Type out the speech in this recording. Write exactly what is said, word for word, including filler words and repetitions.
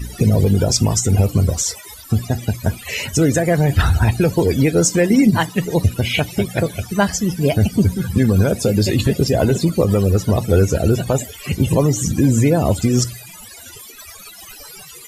Genau, wenn du das machst, dann hört man das. So, ich sage einfach mal Hallo, Iris Berlin. Hallo. Du machst nicht mehr. Nee, man hört es. Ich finde das ja alles super, wenn man das macht, weil das ja alles passt. Ich freue mich sehr auf dieses